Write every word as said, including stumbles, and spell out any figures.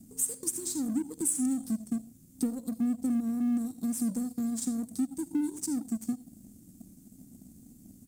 उसे उससे शादी भी इसलिए की थी कि वो अपनी तमाम नाआसूदा ख्वाहिशात की तकमील चाहती थी।